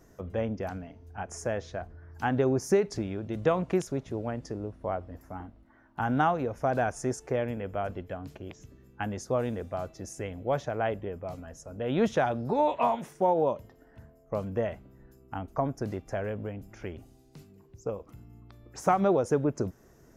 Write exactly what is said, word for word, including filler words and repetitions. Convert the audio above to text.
of Benjamin at Shesha. And they will say to you, the donkeys which you went to look for have been found. And now your father has ceased caring about the donkeys and is worrying about you, saying, what shall I do about my son? Then you shall go on forward from there and come to the terebinth tree. So Samuel was able to